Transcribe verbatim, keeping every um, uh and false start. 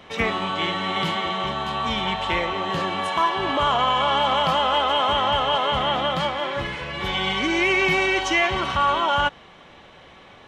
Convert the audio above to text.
天地一片苍茫，一剑寒。